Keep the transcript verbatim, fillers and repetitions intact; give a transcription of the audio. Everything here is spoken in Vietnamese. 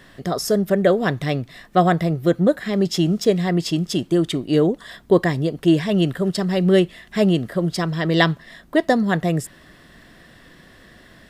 Thọ Xuân phấn đấu hoàn thành và hoàn thành vượt mức hai mươi chín trên hai mươi chín chỉ tiêu chủ yếu của cả nhiệm kỳ hai nghìn không trăm hai mươi đến hai nghìn không trăm hai mươi lăm, quyết tâm hoàn thành